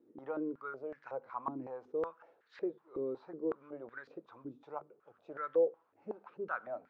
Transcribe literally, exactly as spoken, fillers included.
이런 것을 다 감안해서 세, 어, 세금을 이번에 세, 정부 지출을 억지로라도 해, 한다면